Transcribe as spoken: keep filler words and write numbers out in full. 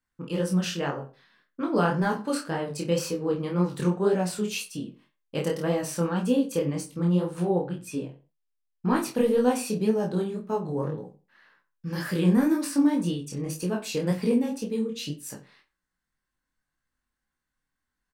И размышляла. Ну ладно, отпускаю тебя сегодня, но в другой раз учти. Это твоя самодеятельность мне во где. Мать провела себе ладонью по горлу. Нахрена нам самодеятельность и вообще нахрена тебе учиться?